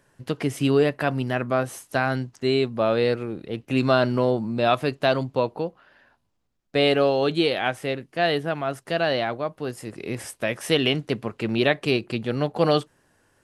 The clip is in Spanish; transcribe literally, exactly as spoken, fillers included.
Siento que sí voy a caminar bastante, va a haber, el clima no me va a afectar un poco. Pero oye, acerca de esa máscara de agua, pues e- está excelente, porque mira que, que yo no conozco.